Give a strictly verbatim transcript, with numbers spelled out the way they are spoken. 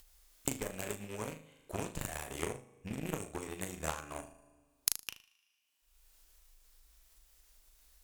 igana rimwe kuruta yayo ni mirongo ine na ithano.